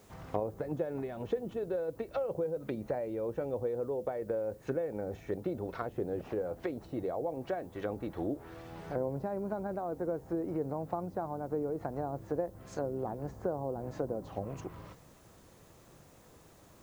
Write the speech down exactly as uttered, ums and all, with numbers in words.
好，三战两胜制的第二回合的比赛，由上个回合落败的 Slay 呢选地图，他选的是废弃瞭望站这张地图。哎，我们现在荧幕上看到的这个是一点钟方向哦，那这有一闪电的 Slay 是蓝色后蓝色的重组。